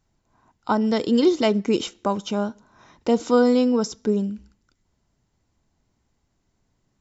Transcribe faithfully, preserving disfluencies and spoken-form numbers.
on the English language voucher the following was print